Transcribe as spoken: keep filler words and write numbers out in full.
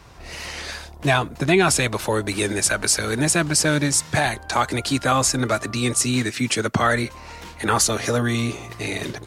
Now, the thing I'll say before we begin this episode, and this episode is packed, talking to Keith Ellison about the D N C, the future of the party, and also Hillary and